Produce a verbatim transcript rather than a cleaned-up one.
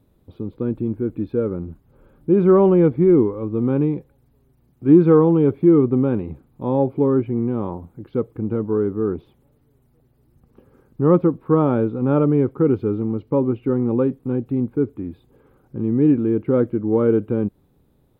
since nineteen fifty-seven. These are only a few of the many. These are only a few of the many, all flourishing now, except contemporary verse. Northrop Frye's Anatomy of Criticism was published during the late nineteen fifties and immediately attracted wide attention.